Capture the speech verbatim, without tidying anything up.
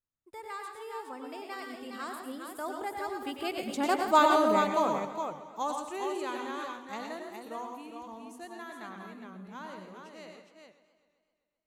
આંતરરાષ્ટ્રીય વનડેના ઇતિહાસની સૌપ્રથમ વિકેટ ઝડપવાનો રેકોર્ડ ઓસ્ટ્રેલિયાના એલન રોકી થોમ્સનના નામે નોંધાયેલો છે.